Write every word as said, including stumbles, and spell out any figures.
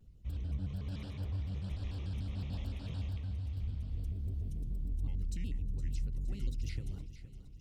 While the team waits for the whales to show up.